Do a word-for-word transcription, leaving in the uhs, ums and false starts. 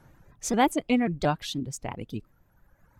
So that's an introduction to static equilibrium.